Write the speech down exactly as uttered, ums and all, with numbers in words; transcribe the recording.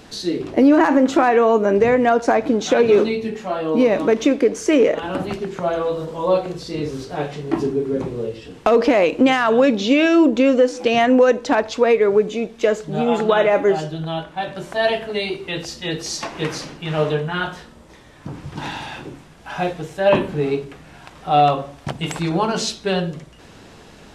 See. And you haven't tried all of them. There are notes I can show you. I don't need to try all yeah, of them. Yeah, but you could see it. I don't need to try all of them. All I can see is this action needs a good regulation. Okay. Now, would you do the Stanwood touch weight, or would you just no, use whatever's? I do not. Hypothetically, it's it's it's you know they're not. Hypothetically, uh, if you want to spend